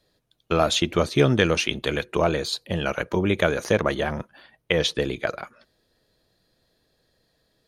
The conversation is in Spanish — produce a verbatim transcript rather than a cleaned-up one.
La situación de los intelectuales en la República de Azerbaiyán es delicada.